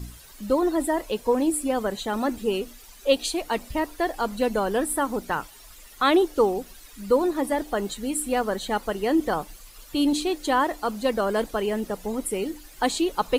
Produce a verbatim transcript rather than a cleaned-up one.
दोन हजार एकोणीस या वर्षामध्ये एकशे अठ्ठ्याहत्तर अब्ज डॉलर्सचा होता आणि तो दोन हजार पंचवीस या वर्षापर्यंत तीनशे चार अब्ज डॉलरपर्यंत पोहोचेल अशी अपेक्षा